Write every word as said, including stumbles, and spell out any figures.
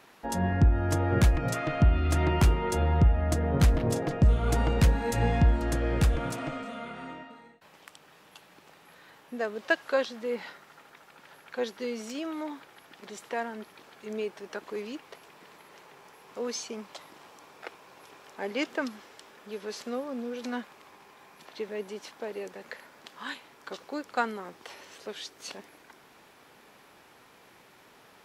Да, вот так каждый, каждую зиму ресторан имеет вот такой вид. Осень. А летом его снова нужно приводить в порядок. Ай, какой канат! Слушайте.